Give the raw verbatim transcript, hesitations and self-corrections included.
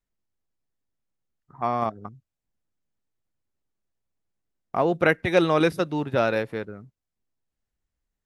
हाँ हाँ, वो प्रैक्टिकल नॉलेज से दूर जा रहे हैं फिर।